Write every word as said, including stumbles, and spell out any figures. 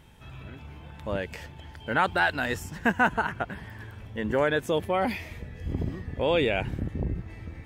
Like, they're not that nice. Enjoying it so far? Mm-hmm. Oh yeah.